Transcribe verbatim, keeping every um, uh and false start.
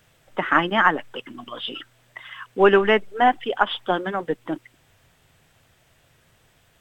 تعاني على التكنولوجيا، والأولاد ما في أشطر منهم بالتكنولوجيا.